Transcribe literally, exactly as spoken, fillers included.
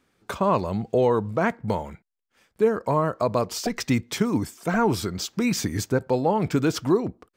column, or backbone. There are about sixty-two thousand species that belong to this group.